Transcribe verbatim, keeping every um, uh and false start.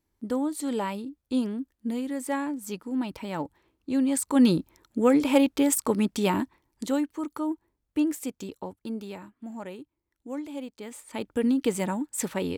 द' जुलाइ इं नैरोजा जिगु मायथाइयाव, इउनेस्क'नि world heritage कमिटिआ जयपुरखौ pink city of India महरै वर्ल्ड हेरिटेज साइटफोरनि गेजेराव सोफायो।